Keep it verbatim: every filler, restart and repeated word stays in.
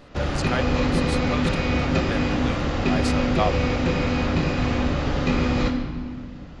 Skycloaks is supposed to have been polluted by some goblin.